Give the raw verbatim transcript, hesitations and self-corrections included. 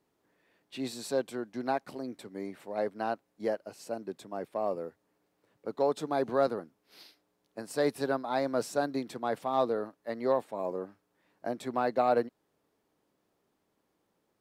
Jesus said to her, do not cling to me, for I have not yet ascended to my Father, but go to my brethren, and say to them, I am ascending to my Father and your Father, and to my God and